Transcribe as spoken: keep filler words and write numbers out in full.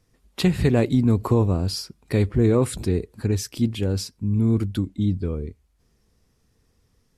Ĉefe la ino kovas kaj plej ofte kreskiĝas nur du idoj.